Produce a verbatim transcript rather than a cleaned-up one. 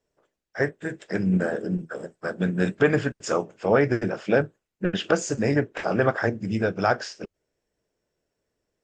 حته ان ان إن من البينيفيتس او فوائد الافلام، مش بس ان هي بتعلمك حاجات جديده، بالعكس